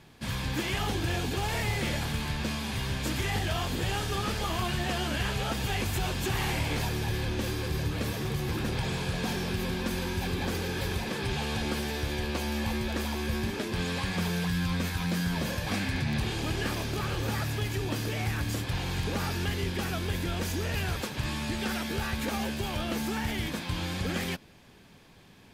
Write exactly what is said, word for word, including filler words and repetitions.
You got a black hole for a